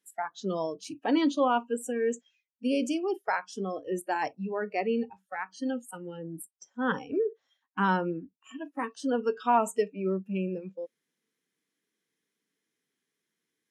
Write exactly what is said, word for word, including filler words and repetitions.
fractional chief financial officers. The idea with fractional is that you are getting a fraction of someone's time um, at a fraction of the cost if you were paying them full.